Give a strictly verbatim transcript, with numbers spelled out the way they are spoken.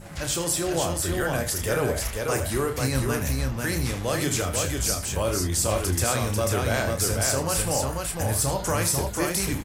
Essentials you'll want for your next getaway, like European linen, premium luggage options, buttery soft Italian leather bags, and so much more. And it's all priced at fifty